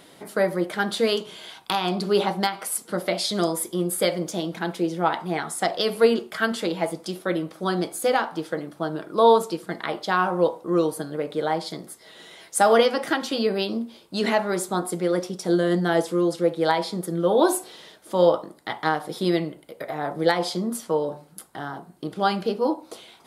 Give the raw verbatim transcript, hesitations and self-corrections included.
for every country, and we have Max professionals in seventeen countries right now. So every country has a different employment setup, different employment laws, different H R rules and regulations. So whatever country you're in, you have a responsibility to learn those rules, regulations and laws for, uh, for human uh, relations, for uh, employing people.